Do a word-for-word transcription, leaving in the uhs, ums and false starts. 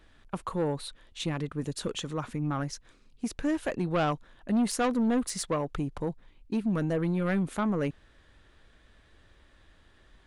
Of course, she added with a touch of laughing malice, he's perfectly well, and you seldom notice well people, even when they're in your own family.